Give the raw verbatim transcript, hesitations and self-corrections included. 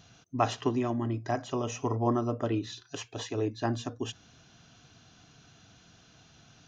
Va estudiar humanitats a la Sorbona de París, especialitzant-se posteriorment en filosofia.